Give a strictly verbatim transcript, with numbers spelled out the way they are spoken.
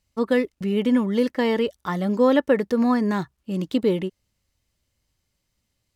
വുകൾ വീടിനുള്ളിൽ കയറി അലങ്കോലപ്പെടുത്തുമോ എന്നാ എനിക്ക് പേടി.